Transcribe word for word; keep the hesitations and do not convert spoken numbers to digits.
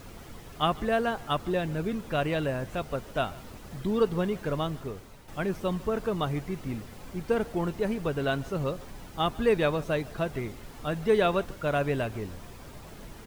आपल्याला आपल्या नवीन कार्यालयाचा पत्ता, दूरध्वनी क्रमांक आणि संपर्क माहितीतील इतर कोणत्याही बदलांसह आपले व्यावसायिक खाते अद्ययावत करावे लागेल.